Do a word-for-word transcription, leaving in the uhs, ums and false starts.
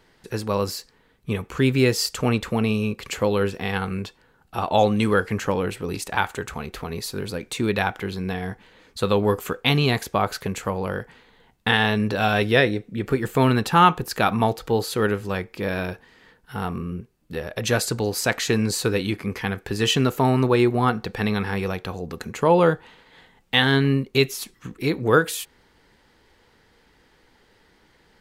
as well as, you know, previous twenty twenty controllers and uh, all newer controllers released after twenty twenty. So there's like two adapters in there. So they'll work for any Xbox controller. And uh, yeah, you, you put your phone in the top. It's got multiple sort of like uh, um, adjustable sections so that you can kind of position the phone the way you want, depending on how you like to hold the controller. And it's it works.